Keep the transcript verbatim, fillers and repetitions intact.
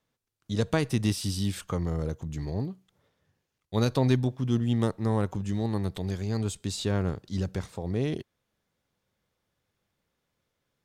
Il n'a pas été décisif comme à la Coupe du Monde. On attendait beaucoup de lui maintenant à la Coupe du Monde, on n'attendait rien de spécial. Il a performé.